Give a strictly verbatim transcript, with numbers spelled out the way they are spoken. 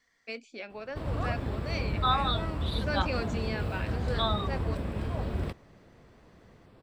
没体验过，但是我在国内还算、哦、算挺有经验吧，就是在国。